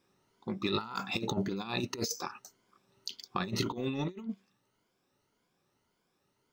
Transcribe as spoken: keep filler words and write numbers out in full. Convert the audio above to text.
Compilar, recompilar e testar. Ó, entre com um número.